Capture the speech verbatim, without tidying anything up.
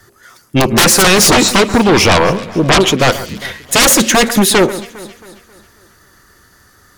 Но те са ЕСО и той продължава, обаче да. Цял са човек, смисъл,